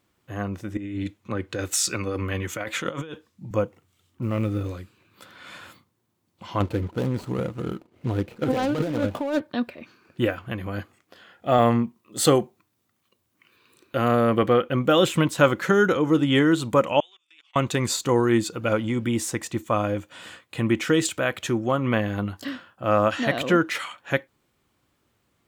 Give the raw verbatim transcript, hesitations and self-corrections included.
and the like deaths in the manufacture of it, but none of the like haunting things were ever like. Okay, Why was anyway. it a court? Okay. Yeah. Anyway, um, so uh, but, but embellishments have occurred over the years, but all of the haunting stories about U B sixty-five can be traced back to one man, uh, no. Hector Ch- Hec-